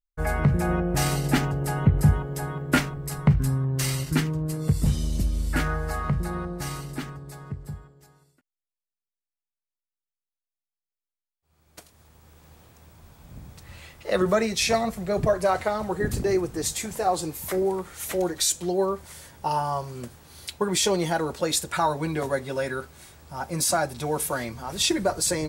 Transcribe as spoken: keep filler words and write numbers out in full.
Hey everybody, it's Sean from Go Park dot com. We're here today with this two thousand four Ford Explorer. Um, we're going to be showing you how to replace the power window regulator uh, inside the door frame. Uh, this should be about the same